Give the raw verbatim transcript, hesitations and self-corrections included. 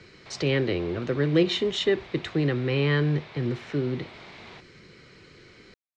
understanding of the relationship between a man and the food